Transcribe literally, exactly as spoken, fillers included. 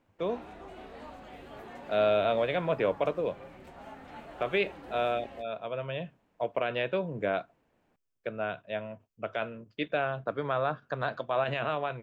Itu, eee, awalnya kan mau dioper tuh. Tapi, eee, apa namanya, operannya itu nggak kena yang rekan kita, tapi malah kena kepalanya lawan.